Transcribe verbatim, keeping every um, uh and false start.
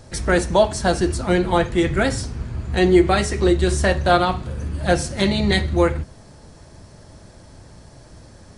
Express box has its own I P address, and you basically just set that up as any network